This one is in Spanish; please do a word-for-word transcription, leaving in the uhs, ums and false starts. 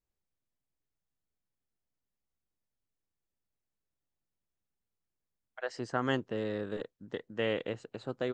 Precisamente de, de, de es- eso te